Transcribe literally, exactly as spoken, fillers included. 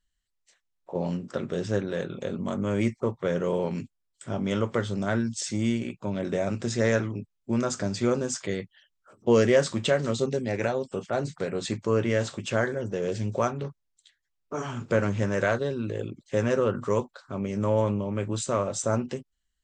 con tal vez el, el, el más nuevito, pero mm, a mí en lo personal sí, con el de antes sí hay algunas canciones que podría escuchar, no son de mi agrado total, pero sí podría escucharlas de vez en cuando. Ah, pero en general el, el género del rock a mí no, no me gusta bastante.